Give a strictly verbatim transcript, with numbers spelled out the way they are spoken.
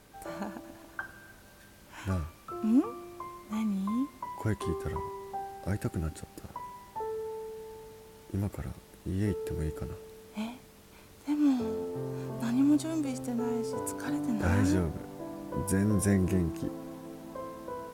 なあ、ん？何？声聞いたら会いたくなっちゃった。今から家行ってもいいかな？え、でも何も準備してないし疲れてない？大丈夫、全然元気。